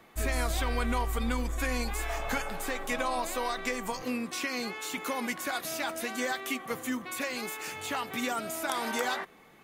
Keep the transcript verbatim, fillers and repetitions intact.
Town showing off for new things. Couldn't take it all, so I gave her un chain. She called me top shotter, yeah, I keep a few tings. Champion sound, yeah.